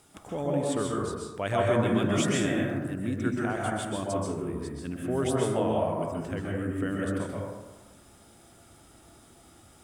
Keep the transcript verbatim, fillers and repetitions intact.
Quality service by helping them understand and meet their tax responsibilities and enforce the law with integrity and fairness to all.